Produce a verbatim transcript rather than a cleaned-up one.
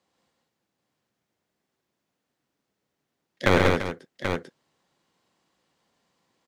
Evet, evet, evet.